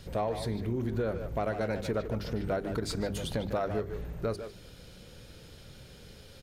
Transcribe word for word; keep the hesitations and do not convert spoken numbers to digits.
tal, sem dúvida, para garantir a continuidade do crescimento sustentável das